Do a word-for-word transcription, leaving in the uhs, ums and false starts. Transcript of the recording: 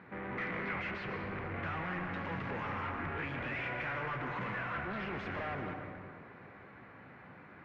Talent od Boha. Príbeh Karola Duchoňa. Nášho správne.